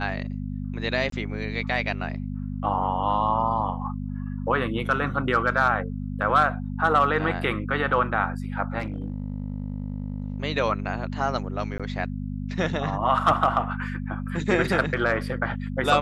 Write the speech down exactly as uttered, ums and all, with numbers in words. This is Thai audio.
ใช่มันจะได้ฝีมือใกล้ๆกันหน่อยอ๋อโอ้ยอย่างนี้ก็เล่นคนเดียวก็ได้แต่ว่าถ้าเราเล่นไม่เก่งก็จะโดนด่าสิครับถ้าอย่างนี้ไม่โดนนะถ้าสมมติเรามิวแชทอ๋อมิวแชทไปเลยใช่ไหมเรา